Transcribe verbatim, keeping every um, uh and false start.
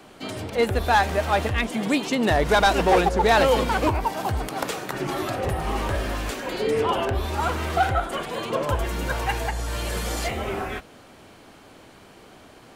is the fact that I can actually reach in there, grab out the ball into reality.